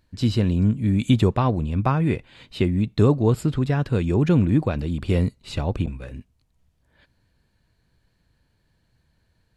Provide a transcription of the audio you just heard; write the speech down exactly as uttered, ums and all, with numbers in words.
季羡林于一九八五年八月写于德国斯图加特邮政旅馆的一篇小品文。